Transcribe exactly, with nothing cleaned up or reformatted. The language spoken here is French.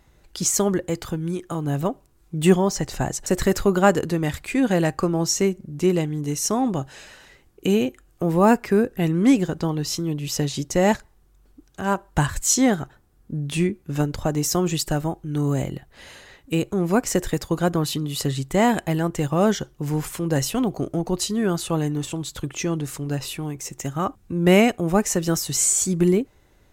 qui semble être mis en avant durant cette phase. Cette rétrograde de Mercure, elle a commencé dès la mi-décembre et on voit qu'elle migre dans le signe du Sagittaire à partir du vingt-trois décembre, juste avant Noël. Et on voit que cette rétrograde dans le signe du Sagittaire, elle interroge vos fondations. Donc on, on continue hein, sur la notion de structure, de fondation, et cetera. Mais on voit que ça vient se cibler